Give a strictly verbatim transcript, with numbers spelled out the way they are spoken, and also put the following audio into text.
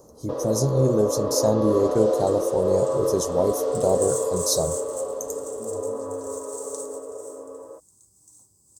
He presently lives in San Diego, California with his wife, daughter, and son.